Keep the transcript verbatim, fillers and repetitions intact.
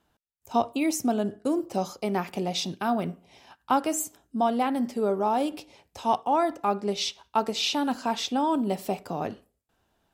Tá irsmailin iontach in aice leis an abhainn, agus má leanan tú a raig, tá ard aglis agus seanna chaisleán le feiceáil.